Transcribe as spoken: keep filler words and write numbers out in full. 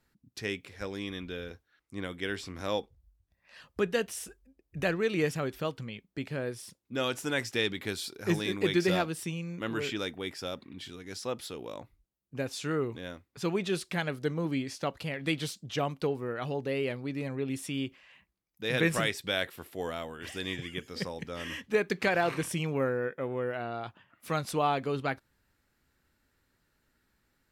take Helene and to, you know, get her some help. But that's that really is how it felt to me, because no, it's the next day because Helene is, wakes up. Do they up. have a scene? Remember, where... she like wakes up and she's like, "I slept so well." That's true. Yeah. So we just kind of the movie stopped caring. They just jumped over a whole day, and we didn't really see. They had Vincent... Price back for four hours. They needed to get this all done. They had to cut out the scene where where uh, Francois goes back.